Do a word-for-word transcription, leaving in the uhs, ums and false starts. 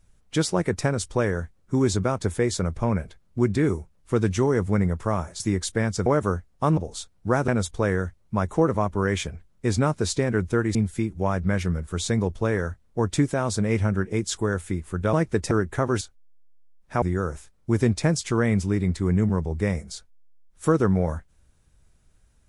Just like a tennis player, who is about to face an opponent, would do, for the joy of winning a prize. The expansive, however, unlevels, rather than tennis player, my court of operation, is not the standard thirty feet wide measurement for single player, or two thousand eight hundred eight square feet for double. Like the terror it covers how the earth, with intense terrains leading to innumerable gains. Furthermore,